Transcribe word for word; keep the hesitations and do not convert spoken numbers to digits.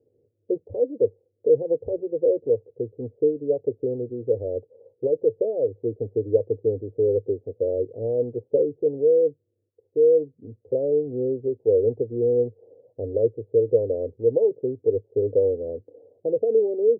is positive. They have a positive outlook. They can see the opportunities ahead. Like ourselves, we can see the opportunities here at Business Eye, and the station, we're still playing music, we're interviewing, and life is still going on remotely, but it's still going on. And if anyone is